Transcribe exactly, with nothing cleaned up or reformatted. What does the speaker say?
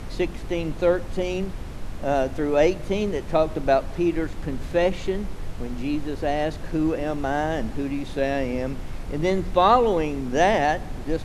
sixteen thirteen uh, through eighteen that talked about Peter's confession when Jesus asked, "Who am I and who do you say I am?" And then following that, just